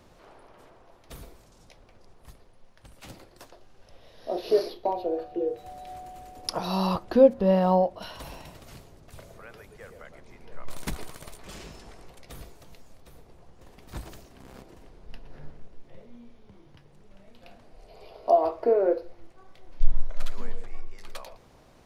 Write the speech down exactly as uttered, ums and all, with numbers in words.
Oh shit, de spans zijn weggevlogen. Ah, oh, kutbel. Oh, kut.